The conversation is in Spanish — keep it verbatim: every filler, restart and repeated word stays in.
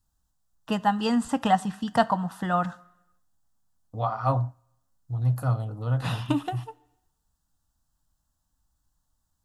que también se clasifica como flor. Wow. Única verdura que no pica.